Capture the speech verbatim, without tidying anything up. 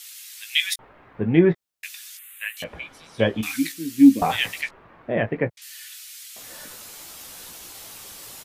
The news that you used to do by. Hey, I think I.